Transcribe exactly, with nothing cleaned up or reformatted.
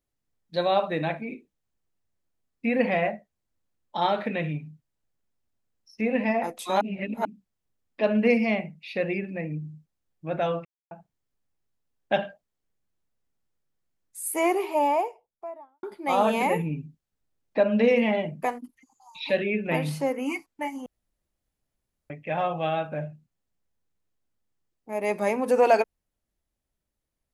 जवाब देना कि सिर है आंख नहीं, सिर है अच्छा। आंख नहीं, कंधे हैं शरीर नहीं। बताओ क्या? सिर है पर आंख नहीं आंख है, नहीं, कंधे हैं कंधे शरीर पर नहीं। शरीर नहीं। क्या बात है। अरे भाई मुझे तो लग